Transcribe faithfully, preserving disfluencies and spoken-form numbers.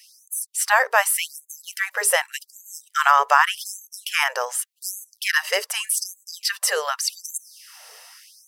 Start by saving three percent on all body candles. Get a fifteen stitch of tulips.